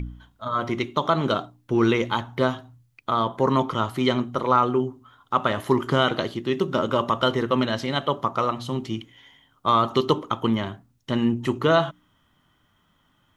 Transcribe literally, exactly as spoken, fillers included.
eh, di TikTok kan nggak boleh ada eh, pornografi yang terlalu apa ya vulgar kayak gitu. Itu nggak nggak bakal direkomendasiin atau bakal langsung ditutup akunnya. Dan juga